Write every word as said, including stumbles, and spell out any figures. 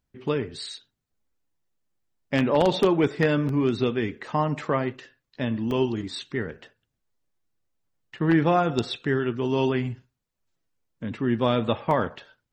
place. And also with him who is of a contrite and lowly spirit, to revive the spirit of the lowly, and to revive the heart